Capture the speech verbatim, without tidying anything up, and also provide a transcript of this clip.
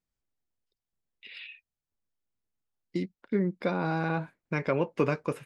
いっぷんか。なんかもっと抱っこさ